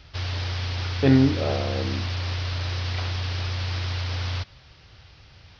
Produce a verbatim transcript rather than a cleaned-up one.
in um,